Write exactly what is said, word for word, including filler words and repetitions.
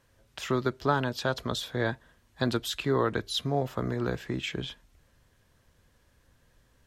through the planet's atmosphere and obscured its more familiar features.